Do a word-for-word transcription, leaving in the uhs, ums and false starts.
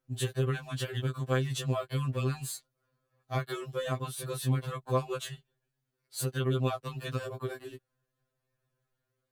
ଯେତେବେଳେ ମୁଁ ଜାଣିବାକୁ ପାଇଲି ଯେ ମୋ ଆକାଉଣ୍ଟ ବାଲାନ୍ସ ଆକାଉଣ୍ଟ ପାଇଁ ଆବଶ୍ୟକ ସୀମାଠାରୁ କମ୍ ଅଛି, ସେତେବେଳେ ମୁଁ ଆତଙ୍କିତ ହେବାକୁ ଲାଗିଲି।